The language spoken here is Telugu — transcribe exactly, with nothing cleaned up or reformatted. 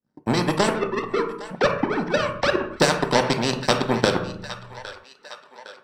మీ రికార్డు ట్యాప్ కాపీని అడ్డుకుంటారు.